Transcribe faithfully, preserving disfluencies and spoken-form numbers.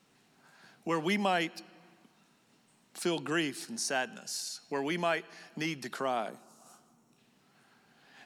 where we might feel grief and sadness, where we might need to cry.